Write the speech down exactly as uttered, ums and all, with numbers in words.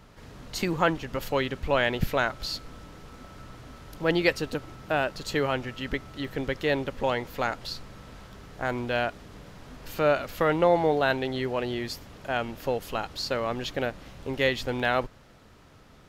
two hundred before you deploy any flaps. When you get to de uh, to two hundred, you be you can begin deploying flaps, and uh, for for a normal landing, you want to use um, full flaps. So I'm just going to engage them now.